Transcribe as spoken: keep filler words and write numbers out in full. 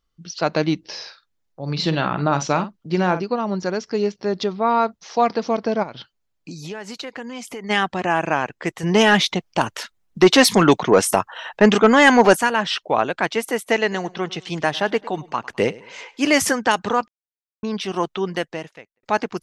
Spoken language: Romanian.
satelit, o misiune a NASA. Din articol am înțeles că este ceva foarte, foarte rar. Eu zice că nu este neapărat rar, cât neașteptat. De ce spun lucrul ăsta? Pentru că noi am învățat la școală că aceste stele neutronice, fiind așa de compacte, ele sunt aproape mingi rotunde perfecte. Poate puțin